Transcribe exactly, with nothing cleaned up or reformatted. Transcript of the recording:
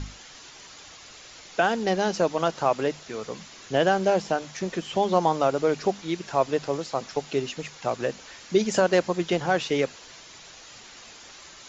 Ben nedense buna tablet diyorum. Neden dersen, çünkü son zamanlarda böyle çok iyi bir tablet alırsan, çok gelişmiş bir tablet, bilgisayarda yapabileceğin her şeyi yap